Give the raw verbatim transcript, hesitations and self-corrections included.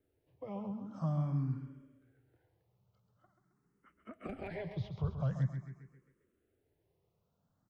Well, um, I have to support, I,